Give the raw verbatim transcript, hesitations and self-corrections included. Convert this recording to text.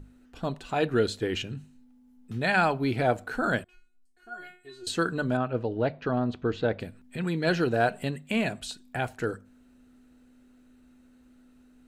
pumped hydro station. Now we have current. Current is a certain amount of electrons per second, and we measure that in amps after.